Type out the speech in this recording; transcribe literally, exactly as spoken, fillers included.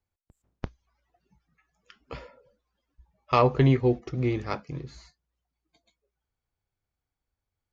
How can you hope to gain happiness?